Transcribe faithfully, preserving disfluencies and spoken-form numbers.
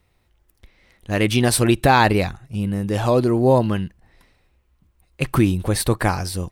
La regina solitaria in The Other Woman, e qui in questo caso